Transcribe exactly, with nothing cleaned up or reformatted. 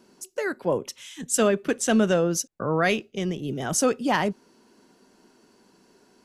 their quote. So I put some of those right in the email. So yeah, I